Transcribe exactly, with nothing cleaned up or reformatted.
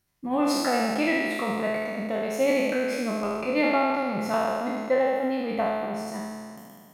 muusika- ja kirjutuskomplekt digitaliseerib kõik sinu poolt kirja pandud ning saadab nutitelefoni või tahvlisse.